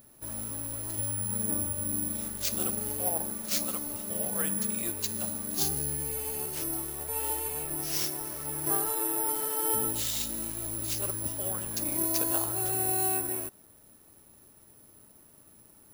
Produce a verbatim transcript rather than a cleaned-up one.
Let it pour, let it pour into you tonight. Let it pour into you tonight.